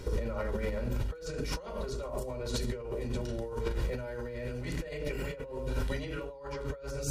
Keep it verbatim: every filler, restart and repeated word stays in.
in Iran. President Trump does not want us to go into war in Iran, and we think if we have a, we needed a larger presence